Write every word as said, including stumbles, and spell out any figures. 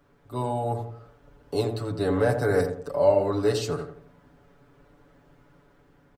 go into the matter at our leisure.